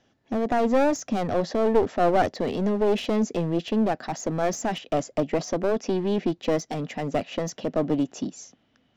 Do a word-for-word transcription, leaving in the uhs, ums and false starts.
Advertisers can also look forward to innovations in reaching their customers such as addressable T V features and transactions capabilities.